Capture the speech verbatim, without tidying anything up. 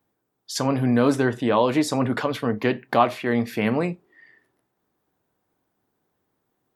someone who knows their theology, someone who comes from a good God-fearing family,